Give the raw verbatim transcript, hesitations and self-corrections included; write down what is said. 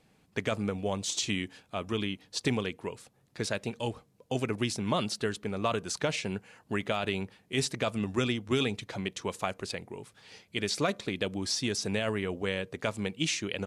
The government wants to uh, really stimulate growth, because I think oh, over the recent months, there's been a lot of discussion regarding, is the government really willing to commit to a five percent growth? It is likely that we'll see a scenario where the government issue an